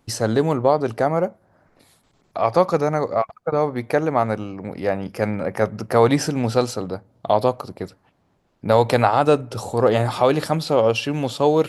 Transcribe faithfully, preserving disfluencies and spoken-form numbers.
يسلموا لبعض الكاميرا. اعتقد انا اعتقد هو بيتكلم عن ال... يعني كان كانت كواليس المسلسل ده، اعتقد كده ان هو كان عدد خرا يعني حوالي خمسة وعشرين مصور